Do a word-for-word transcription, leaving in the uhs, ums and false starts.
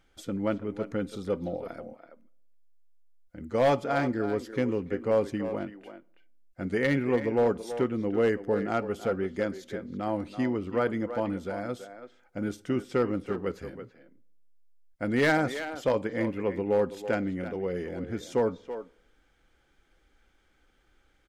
and went with the princes of Moab. And God's anger was kindled because he went. And the angel of the Lord stood in the way for an adversary against him. Now he was riding upon his ass, and his two servants were with him. And the ass saw the angel of the Lord standing in the way, and his sword